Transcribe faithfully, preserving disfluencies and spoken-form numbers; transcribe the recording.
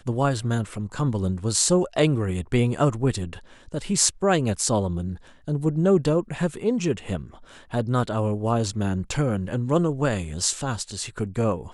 The wise man from Cumberland was so angry at being outwitted that he sprang at Solomon, and would no doubt have injured him, had not our wise man turned and run away as fast as he could go.